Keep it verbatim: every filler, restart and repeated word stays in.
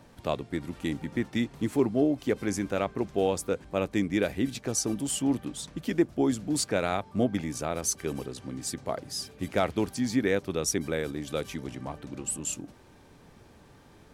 O deputado Pedro Kemp, P T, informou que apresentará proposta para atender a reivindicação dos surdos e que depois buscará mobilizar as câmaras municipais. Ricardo Ortiz, direto da Assembleia Legislativa de Mato Grosso do Sul.